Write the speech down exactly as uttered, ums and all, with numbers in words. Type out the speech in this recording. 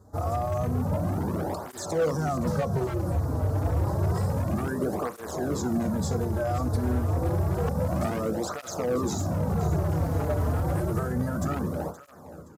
Um, still have a couple of very difficult issues, and we'll be sitting down to uh, discuss those in the very near term.